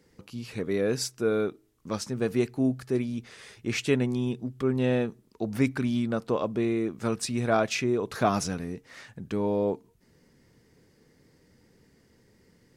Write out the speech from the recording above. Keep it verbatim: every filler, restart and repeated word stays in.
velkých hvězd vlastně ve věku, který ještě není úplně obvyklý na to, aby velcí hráči odcházeli do